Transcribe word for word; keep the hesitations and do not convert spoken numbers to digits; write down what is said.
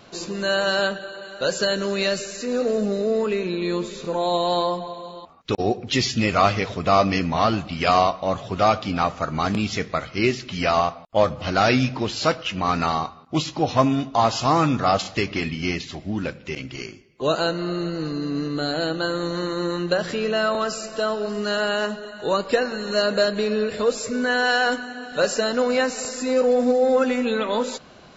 तो जिसने राह खुदा में माल दिया और खुदा की नाफरमानी से परहेज किया और भलाई को सच माना, उसको हम आसान रास्ते के लिए सहूलत देंगे। वअम्मा मन बखिल वस्तगना वकज़्ज़ब बिलहुस्ना फसनुयस्सिरुहु लिलउस्रा